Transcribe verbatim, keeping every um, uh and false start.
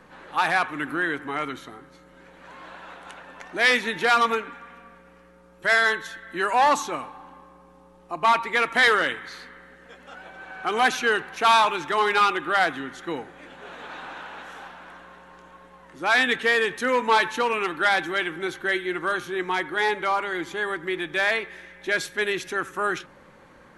I happen to agree with my other sons. Ladies and gentlemen, parents, you're also about to get a pay raise, unless your child is going on to graduate school. As I indicated, two of my children have graduated from this great university. My granddaughter, who's here with me today, just finished her first